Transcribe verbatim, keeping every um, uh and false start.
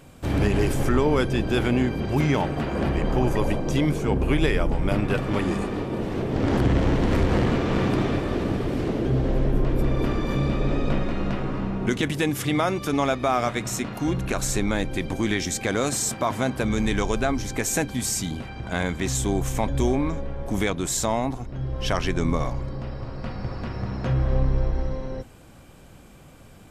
Mais les flots étaient devenus bouillants. Les pauvres victimes furent brûlées avant même d'être noyées. Le capitaine Freeman, tenant la barre avec ses coudes, car ses mains étaient brûlées jusqu'à l'os, parvint à mener le Rodam jusqu'à Sainte-Lucie, un vaisseau fantôme, couvert de cendres, chargé de morts.